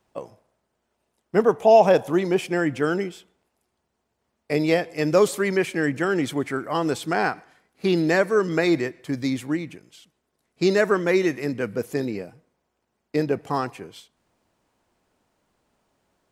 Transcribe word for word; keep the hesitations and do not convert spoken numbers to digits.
Oh. Remember, Paul had three missionary journeys? And yet, in those three missionary journeys, which are on this map, he never made it to these regions. He never made it into Bithynia, into Pontus.